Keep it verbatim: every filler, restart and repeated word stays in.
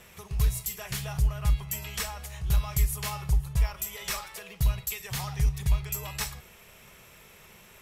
करूं विस्की दा हिला हुण रब भी नहीं याद लवांगे स्वाद बुक कर लिया यार चली बन के जे हॉट उथे बंगलो आ बुक